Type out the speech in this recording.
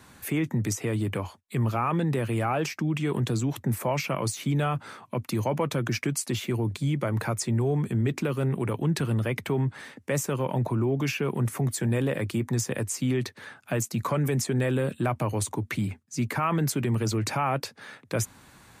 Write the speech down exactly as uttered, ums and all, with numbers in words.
fehlten bisher jedoch. Im Rahmen der REAL-Studie untersuchten Forscher aus China, ob die robotergestützte Chirurgie beim Karzinom im mittleren oder unteren Rektum bessere onkologische und funktionelle Ergebnisse erzielt als die konventionelle Laparoskopie. Sie kamen zu dem Resultat, dass